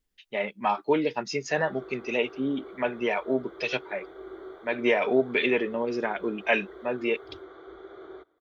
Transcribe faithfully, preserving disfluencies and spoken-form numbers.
يعني مع كل خمسين سنة ممكن تلاقي فيه مجدي يعقوب اكتشف حاجة، مجدي يعقوب قدر إن هو يزرع القلب، مجدي